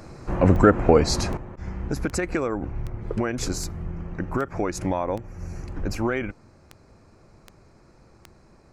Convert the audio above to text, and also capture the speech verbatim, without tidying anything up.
of a grip hoist. This particular winch is a grip hoist model. It's rated